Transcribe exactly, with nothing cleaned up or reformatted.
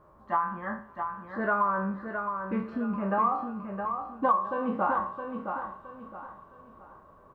Down here, down here. Sit on, sit on. Fifteen Kindle. Fifteen Kindle. No, seventy-five. No, seventy-five. Seventy-five.